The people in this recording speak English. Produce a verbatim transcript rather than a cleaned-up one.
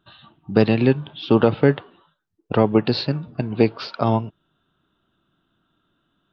Benylin, Sudafed, Robitussin and Vicks among